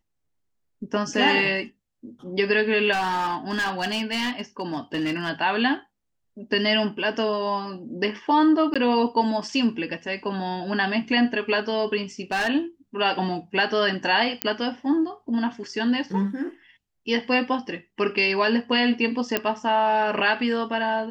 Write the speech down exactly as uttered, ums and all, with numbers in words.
Entonces, claro. Yo creo que la, una buena idea es como tener una tabla, tener un plato de fondo, pero como simple, ¿cachai? Como una mezcla entre plato principal, como plato de entrada y plato de fondo, como una fusión de eso. Uh-huh. Y después el postre, porque igual después el tiempo se pasa rápido para